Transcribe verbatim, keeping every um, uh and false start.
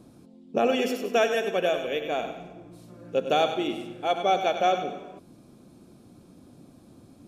Lalu Yesus bertanya kepada mereka, "Tetapi apa katamu?"